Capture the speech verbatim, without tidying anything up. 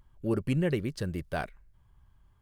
ஒரு பின்னடைவைச் சந்தித்தார்.